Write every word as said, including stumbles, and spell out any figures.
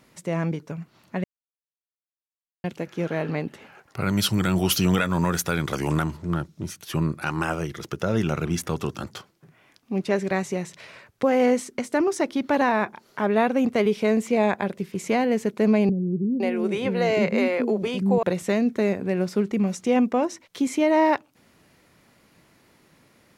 este ámbito, al tenerte aquí realmente. Para mí es un gran gusto y un gran honor estar en Radio UNAM, una institución amada y respetada, y la revista otro tanto. Muchas gracias. Pues estamos aquí para hablar de inteligencia artificial, ese tema ineludible, eh, ubicuo, presente de los últimos tiempos. Quisiera